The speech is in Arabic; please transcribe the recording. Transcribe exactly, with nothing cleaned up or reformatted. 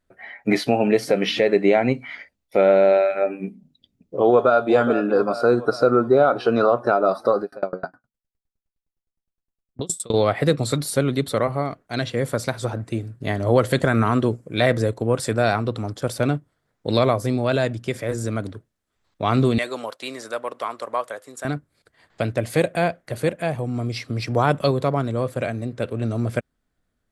جسمهم لسه مش شادد يعني. ف هو بقى بيعمل مصيدة التسلل دي علشان يغطي على أخطاء دفاعه يعني. بص، هو حته مصيدة التسلل دي بصراحه انا شايفها سلاح ذو حدين. يعني هو الفكره ان عنده لاعب زي كوبارسي ده عنده تمنتاشر سنه، والله العظيم ولا بكيف عز مجده. وعنده نياجو مارتينيز ده برضه عنده اربعة وتلاتين سنه. فانت الفرقه كفرقه هم مش مش بعاد قوي طبعا، اللي هو فرقه ان انت تقول ان هم فرقه